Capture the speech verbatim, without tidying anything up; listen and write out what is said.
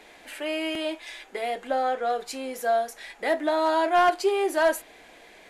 free. The blood of Jesus, the blood of Jesus.